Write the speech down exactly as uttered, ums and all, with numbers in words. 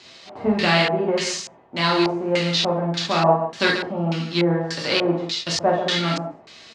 two diabetes. Now we see it in children twelve, thirteen years of age, especially among